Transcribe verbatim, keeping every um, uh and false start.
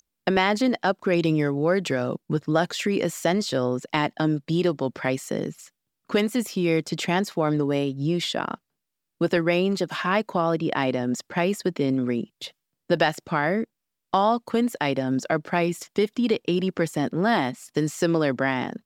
Imagine upgrading your wardrobe with luxury essentials at unbeatable prices. Quince is here to transform the way you shop. With a range of high-quality items priced within reach. The best part? All Quince items are priced fifty to eighty percent less than similar brands.